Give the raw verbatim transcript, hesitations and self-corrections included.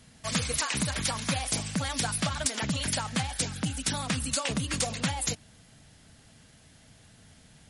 Easy come, easy go, easy gon' be lasting.